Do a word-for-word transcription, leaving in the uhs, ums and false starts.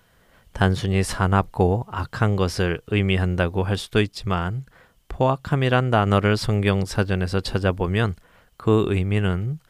단순히 사납고 악한 것을 의미한다고 할 수도 있지만 포악함이란 단어를 성경 사전에서 찾아보면 그 의미는